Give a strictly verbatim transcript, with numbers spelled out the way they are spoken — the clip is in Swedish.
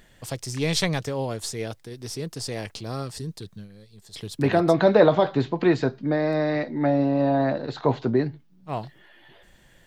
Och faktiskt ge en känga till A F C att det, det ser inte så jäkla fint ut nu inför slutspelet. De kan, de kan dela faktiskt på priset med, med Skoftebyn. Ja.